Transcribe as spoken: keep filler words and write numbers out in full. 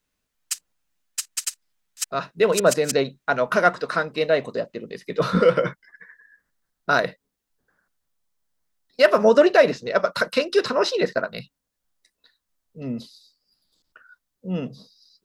あ、でも今全然、あの、科学と関係ないことやってるんですけど。はい。やっぱ戻りたいですね。やっぱた研究楽しいですからね。うん。うん。